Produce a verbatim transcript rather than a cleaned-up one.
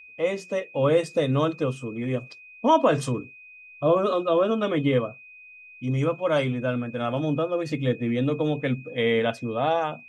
Este, oeste, norte o sur. Yo digo, vamos para el sur. A ver, a ver dónde me lleva. Y me iba por ahí, literalmente. Nada más montando bicicleta y viendo como que el- eh, la ciudad.